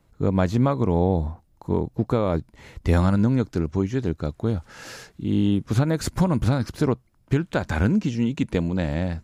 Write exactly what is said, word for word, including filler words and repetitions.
그 마지막으로 그 국가가 대응하는 능력들을 보여줘야 될 것 같고요. 이 부산 엑스포는 부산 엑스포로 별도 다른 기준이 있기 때문에